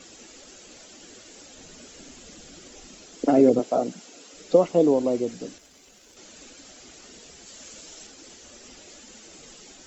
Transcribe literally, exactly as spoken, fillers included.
ايوه ده فعلا. بس هو حلو والله جدا.